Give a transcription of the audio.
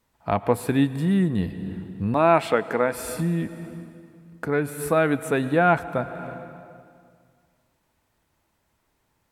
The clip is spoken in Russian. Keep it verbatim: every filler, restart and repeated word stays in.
А посредине наша краси... красавица-яхта